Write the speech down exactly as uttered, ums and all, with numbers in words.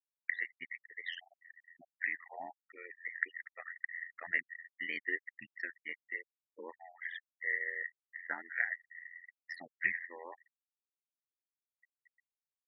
cette multiplication plus grand que ces risques, parce que quand même, les deux petites sociétés, Orange et Sunrise, sont plus forts